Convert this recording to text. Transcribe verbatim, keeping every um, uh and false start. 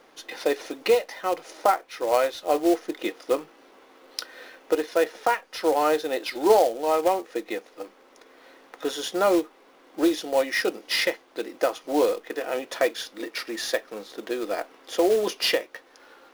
if they forget how to factorise, I will forgive them. But if they factorise and it's wrong, I won't forgive them. Because there's no reason why you shouldn't check that it does work. It only takes literally seconds to do that. So always check